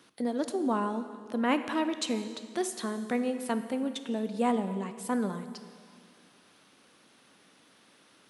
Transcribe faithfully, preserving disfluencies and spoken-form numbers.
In a little while the magpie returned, this time bringing something which glowed yellow like sunlight.